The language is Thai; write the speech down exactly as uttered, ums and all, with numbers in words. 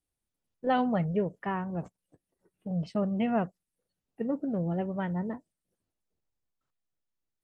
เราเหมือนอยู่กลางแบบฝูงชนที่แบบเป็นลูกคุณหนูอะไรประมาณนั้นอ่ะ